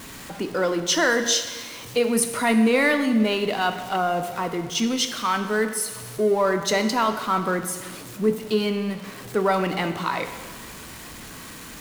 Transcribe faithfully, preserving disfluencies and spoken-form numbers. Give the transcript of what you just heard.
The early church, it was primarily made up of either Jewish converts or Gentile converts within the Roman Empire.